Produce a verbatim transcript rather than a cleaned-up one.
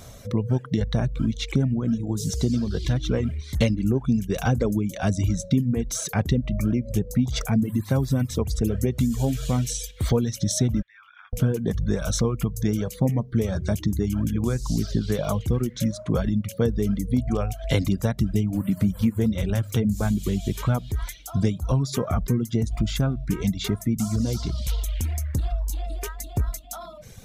provoked the attack, which came when he was standing on the touchline and looking the other way as his teammates attempted to leave the pitch amid thousands of celebrating home fans. Forest said they felt that the assault of their former player, that they will work with the authorities to identify the individual and that they would be given a lifetime ban by the club. They also apologized to Sharpe and Sheffield United.